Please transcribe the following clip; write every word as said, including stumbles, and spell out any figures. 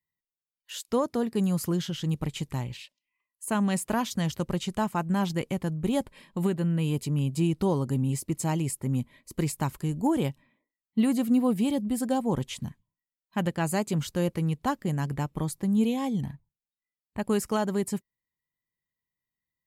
Что только не услышишь и не прочитаешь. Самое страшное, что, прочитав однажды этот бред, выданный этими диетологами и специалистами с приставкой «горе», люди в него верят безоговорочно. А доказать им, что это не так, иногда просто нереально. Такое складывается